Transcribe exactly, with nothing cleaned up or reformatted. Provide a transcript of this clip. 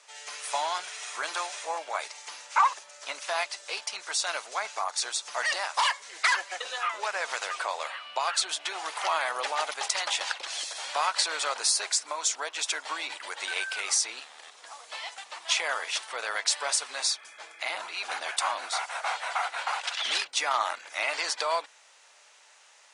Fawn, brindle, or white. In fact, eighteen percent of white boxers are deaf. Whatever their color, boxers do require a lot of attention. Boxers are the sixth most registered breed with the A K C. Cherished for their expressiveness and even their tongues. Meet John and his dog